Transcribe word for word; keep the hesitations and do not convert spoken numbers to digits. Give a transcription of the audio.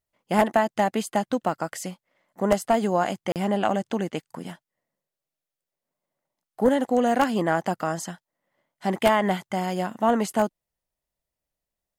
ja hän päättää pistää tupakaksi, kunnes tajuaa, ettei hänellä ole tulitikkuja. Kun hän kuulee rahinaa takansa, hän käännähtää ja valmistautuu